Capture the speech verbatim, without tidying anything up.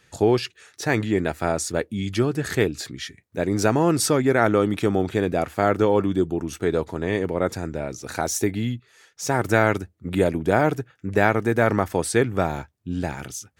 خشک، تنگی نفس و ایجاد خلط میشه. در این زمان سایر علائمی که ممکنه در فرد آلوده بروز پیدا کنه عبارتند از خستگی، سردرد، گلودرد، درد در مفاصل و لرز.